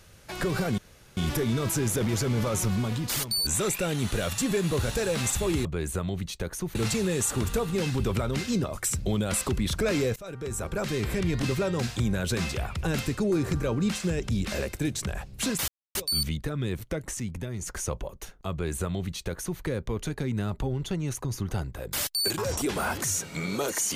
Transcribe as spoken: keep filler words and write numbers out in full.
Kochani, tej nocy zabierzemy was w magiczną... Zostań prawdziwym bohaterem swojej... By zamówić taksówkę rodziny z hurtownią budowlaną Inox. U nas kupisz kleje, farby, zaprawy, chemię budowlaną i narzędzia. Artykuły hydrauliczne i elektryczne. Wszystko... Witamy w Taksi Gdańsk Sopot. Aby zamówić taksówkę, poczekaj na połączenie z konsultantem. Radio Max. Maxi.